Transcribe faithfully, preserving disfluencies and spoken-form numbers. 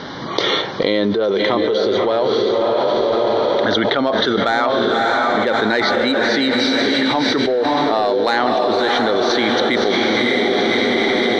and uh, the compass as well. As we come up to the bow, we got the nice deep seats, the comfortable uh, lounge position of the seats. People